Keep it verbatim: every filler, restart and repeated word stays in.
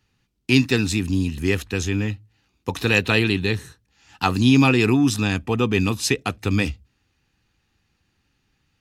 Intenzivní dvě vteřiny, po které tajili dech a vnímali různé podoby noci a tmy.